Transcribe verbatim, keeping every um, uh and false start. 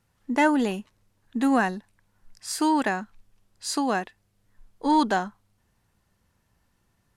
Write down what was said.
دولة دول صورة صور أوضة